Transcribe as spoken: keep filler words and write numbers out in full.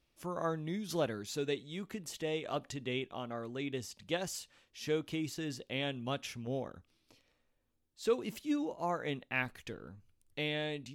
for our newsletter so that you could stay up to date on our latest guests, showcases, and much more. So if you are an actor and